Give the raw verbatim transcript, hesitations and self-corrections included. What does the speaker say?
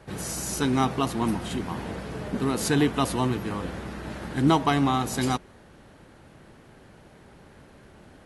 fifteen plus one မှာရှိပါဘူးသူတို့ကfourteen plus one လို့ပြောတယ်အဲနောက်ပိုင်းမှာfifteen